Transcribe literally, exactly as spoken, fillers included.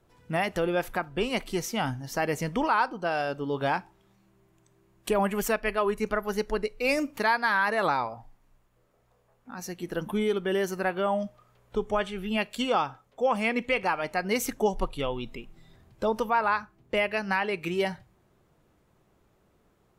né? Então ele vai ficar bem aqui assim, ó, nessa áreazinha do lado da, do lugar, que é onde você vai pegar o item para você poder entrar na área lá, ó. Passa aqui tranquilo, beleza, dragão. Tu pode vir aqui, ó, correndo e pegar. Vai estar nesse corpo aqui, ó, o item. Então tu vai lá, pega na alegria.